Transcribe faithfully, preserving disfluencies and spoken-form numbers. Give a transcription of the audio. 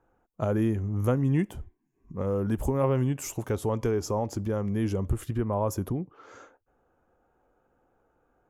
allez, vingt minutes. Euh, les premières vingt minutes, je trouve qu'elles sont intéressantes, c'est bien amené, j'ai un peu flippé ma race et tout.